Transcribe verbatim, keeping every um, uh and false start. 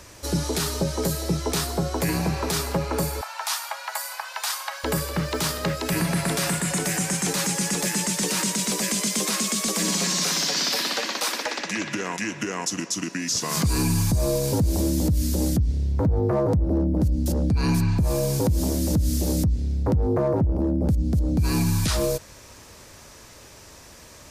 Get down to the to the baseline.